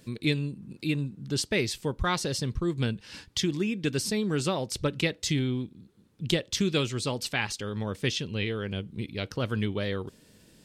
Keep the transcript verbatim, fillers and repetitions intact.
in in the space for process improvement to lead to the same results, but get to get to those results faster or more efficiently or in a, a clever new way. Or